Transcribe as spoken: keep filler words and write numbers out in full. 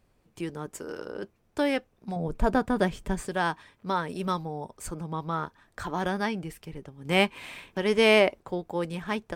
っていうのはずっともうただただひたすら、まあ今もそのまま変わらないんですけれどもね。それで高校に入った